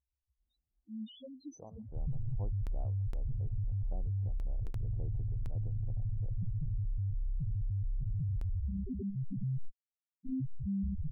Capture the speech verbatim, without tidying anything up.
John Sherman Boy Scout Reservation and Training Center is located in Redding, Connecticut.